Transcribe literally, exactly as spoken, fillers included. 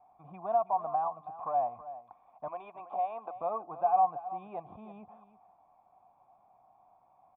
and he went up on the mountain to pray. And when evening came, the boat was out on the sea, and he